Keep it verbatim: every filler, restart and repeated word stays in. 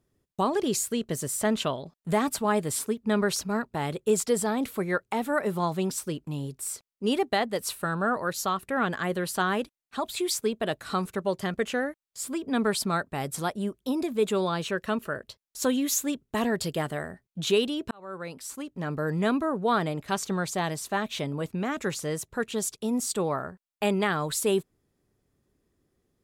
Quality sleep is essential. That's why the Sleep Number Smart Bed is designed for your ever-evolving sleep needs. Need a bed that's firmer or softer on either side? Helps you sleep at a comfortable temperature? Sleep Number Smart Beds let you individualize your comfort, so you sleep better together. J D Power ranks Sleep Number number one in customer satisfaction with mattresses purchased in-store. And now save